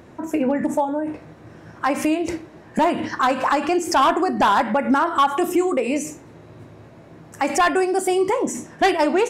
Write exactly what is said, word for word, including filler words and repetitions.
not able to follow it. I failed, right? I, I can start with that, but ma'am, after few days, I start doing the same things, right? I waste